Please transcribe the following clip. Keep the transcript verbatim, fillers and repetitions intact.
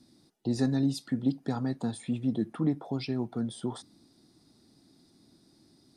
Les analyses publiques permettent un suivi de tous les projets open source.